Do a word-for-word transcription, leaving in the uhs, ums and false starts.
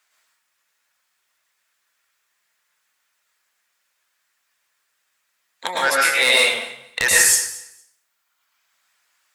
No, es que es